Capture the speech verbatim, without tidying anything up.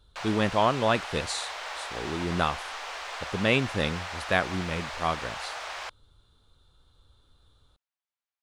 We went on like this, slowly enough, but the main thing was that we made progress.